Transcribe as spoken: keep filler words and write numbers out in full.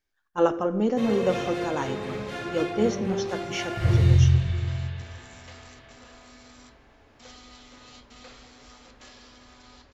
A la palmera no li deu faltar l'aigua i el test no està pixat pels gossos.